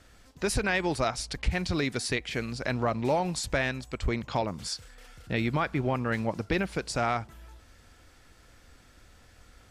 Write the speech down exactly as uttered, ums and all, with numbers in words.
This enables us to cantilever sections and run long spans between columns. Now you might be wondering what the benefits are.